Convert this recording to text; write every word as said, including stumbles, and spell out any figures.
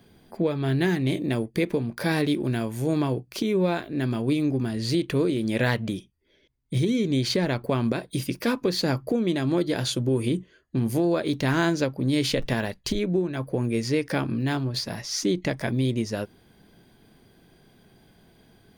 kuwa manane na upepo mkali unavuma ukiwa na mawingu mazito yenye radi. Hii ni ishara kwamba ifikapo saa kumi na moja asubuhi mvua itaanza kunyesha taratibu na kuongezeka mnamo saa sita kamili za